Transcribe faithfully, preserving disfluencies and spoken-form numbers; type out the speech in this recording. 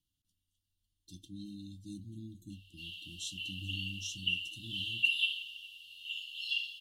Dydw i ddim yn gwybod os ydym nhw'n siarad Cymraeg.